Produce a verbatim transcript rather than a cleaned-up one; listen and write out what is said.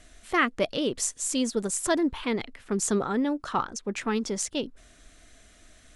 In fact, the apes, seized with a sudden panic from some unknown cause, were trying to escape.